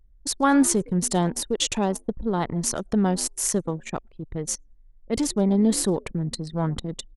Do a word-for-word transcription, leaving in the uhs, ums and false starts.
is one circumstance which tries the politeness of the most civil shopkeepers. It is when an assortment is wanted.